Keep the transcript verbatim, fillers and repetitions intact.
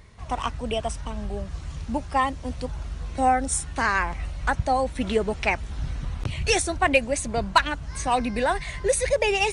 karakter aku di atas panggung, bukan untuk porn star atau video bokep. Iya sumpah deh, gue sebel banget selalu dibilang lu suka B D S